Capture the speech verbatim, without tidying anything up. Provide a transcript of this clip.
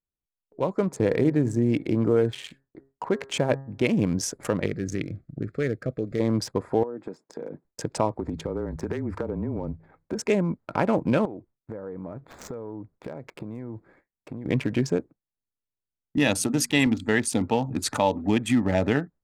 Welcome to A to Z English quick chat games from A to Z. We've played a couple games before just to, to talk with each other, and today we've got a new one. This game I don't know very much, so Jack, can you can you introduce it? Yeah, so this game is very simple. It's called Would You Rather.